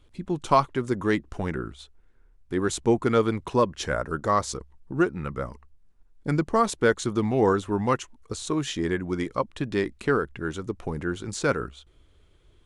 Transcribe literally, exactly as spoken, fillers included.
People talked of the great pointers. They were spoken of in club chat or gossip, written about. And the prospects of the moors were much associated with the up-to-date characters of the pointers and setters.